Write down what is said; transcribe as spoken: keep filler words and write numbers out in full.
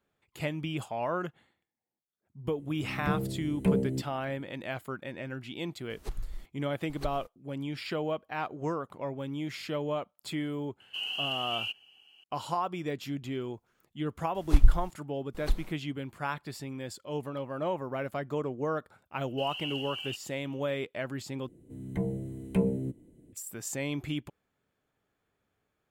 can be hard, but we have to put the time and effort and energy into it. You know, I think about when you show up at work or when you show up to uh, a hobby that you do, you're probably comfortable, but that's because you've been practicing this over and over and over, right? If I go to work, I walk into work the same way every single, it's the same people.